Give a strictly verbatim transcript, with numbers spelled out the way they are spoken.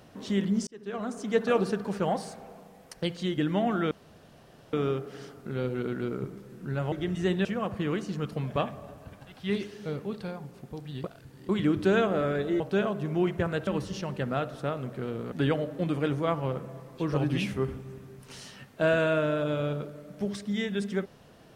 qui est l'initiateur, l'instigateur de cette conférence, et qui est également le, le, le, le, l'inventeur game designer, a priori, si je ne me trompe pas. Et qui est euh, auteur, il ne faut pas oublier. Oui, il est auteur euh, et auteur du mot hypernature aussi chez Ankama, tout ça. Donc, euh, d'ailleurs, on, on devrait le voir euh, aujourd'hui. Du cheveu. Euh, pour ce qui est de ce qui va